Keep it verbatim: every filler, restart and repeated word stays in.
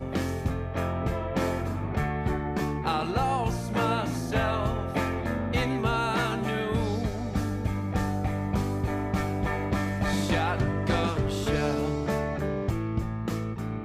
I lost myself in my new shotgun shell.